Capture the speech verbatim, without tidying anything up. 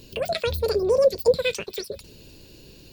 Großen Erfolgs wurde er in den Medien als Imperator bezeichnet.